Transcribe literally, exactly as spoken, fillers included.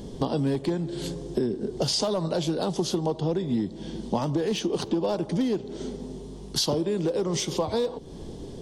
نعم هيك الصلاة من أجل الأنفس المطهرية، وعم بيعيشوا اختبار كبير، صايرين لإلهم شفعاء.